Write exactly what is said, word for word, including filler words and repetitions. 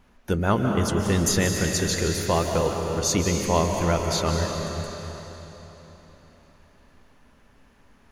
The mountain is within San Francisco's fog belt, receiving fog throughout the summer.